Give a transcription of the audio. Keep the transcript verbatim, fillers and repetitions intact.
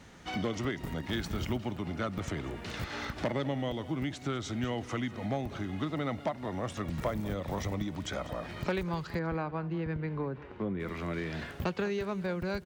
Doncs bé, aquesta és l'oportunitat de fer-ho. Parlem amb l'economista senyor Felip Monge, concretament en parla la nostra companya Rosa Maria Puigserra. Felip Monge, hola, bon dia i benvingut. Bon dia, Rosa Maria. L'altre dia vam veure